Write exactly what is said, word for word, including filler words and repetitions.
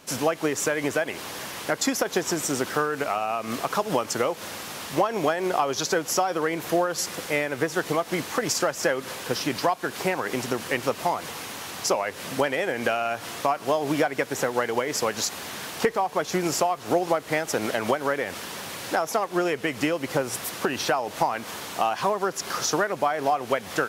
as likely a setting as any. Now, two such instances occurred um, a couple months ago. One when I was just outside the rainforest and a visitor came up to me pretty stressed out because she had dropped her camera into the, into the pond. So I went in and uh, thought, well, we got to get this out right away. So I just kicked off my shoes and socks, rolled my pants, and, and went right in. Now, it's not really a big deal because it's a pretty shallow pond. Uh, however, it's surrounded by a lot of wet dirt.